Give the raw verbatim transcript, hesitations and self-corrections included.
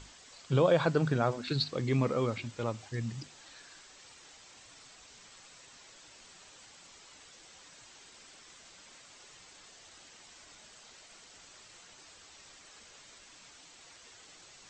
اللي هو اي حد ممكن يلعبها، مش لازم تبقى جيمر قوي عشان تلعب الحاجات دي.